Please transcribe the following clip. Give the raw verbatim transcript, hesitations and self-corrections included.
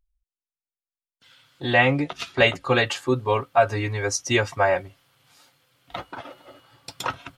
Lang played college football at the University of Miami.